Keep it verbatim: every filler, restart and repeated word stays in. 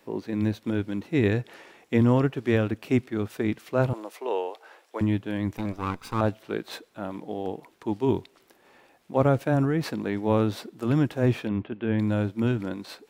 in this movement here in order to be able to keep your feet flat on the floor when you're doing things like side splits um, or pubu. What I found recently was the limitation to doing those movements